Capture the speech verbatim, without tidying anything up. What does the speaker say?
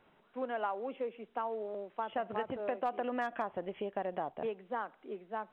sună la ușă și stau față. Și ați găsit pe toată lumea acasă de fiecare dată. Exact, exact.